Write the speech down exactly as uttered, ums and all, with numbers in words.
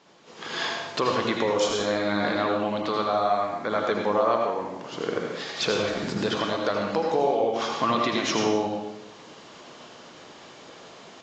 Todos los equipos eh, en algún momento de la, de la temporada pues, pues, eh, se desconectan un poco o, o no tienen su